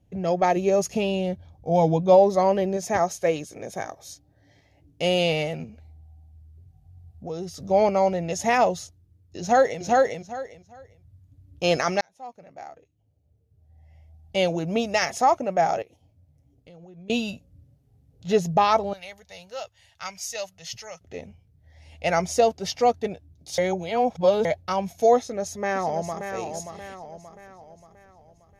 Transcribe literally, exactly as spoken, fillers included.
nobody else can, or what goes on in this house stays in this house. And what's going on in this house is hurting, it's hurting, it's hurting, it's hurting. And I'm not talking about it. And with me not talking about it, and with me just bottling everything up, I'm self-destructing. And I'm self-destructing. I'm forcing a smile on my face.